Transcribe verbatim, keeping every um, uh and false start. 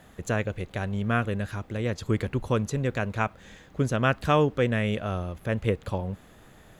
เสียใจกับเหตุการณ์นี้มากเลยนะครับและอยากจะคุยกับทุกคนเช่นเดียวกันครับคุณสามารถเข้าไปในแฟนเพจของ